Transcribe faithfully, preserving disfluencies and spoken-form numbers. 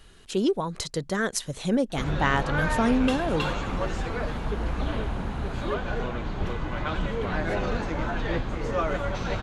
She wanted to dance with him again bad enough, I know.